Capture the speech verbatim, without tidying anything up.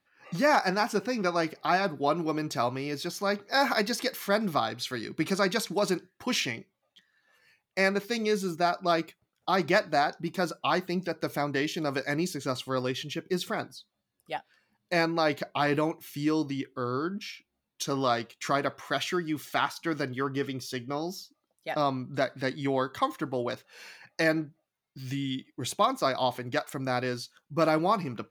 Yeah, and that's the thing that, like, I had one woman tell me is just like, eh, I just get friend vibes for you because I just wasn't pushing. And the thing is, is that, like, I get that because I think that the foundation of any successful relationship is friends. Yeah. And, like, I don't feel the urge to, like, try to pressure you faster than you're giving signals yeah. um, that, that you're comfortable with. And the response I often get from that is, but I want him to